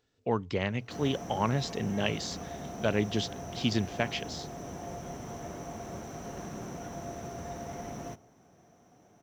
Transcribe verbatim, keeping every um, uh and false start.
organically honest and nice that I just he's infectious.